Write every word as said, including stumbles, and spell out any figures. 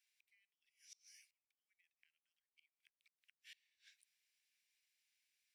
candle is pointed at another human.